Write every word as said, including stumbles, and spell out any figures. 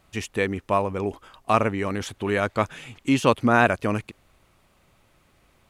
systeemipalveluarvioon, jossa tuli aika isot määrät jonnekin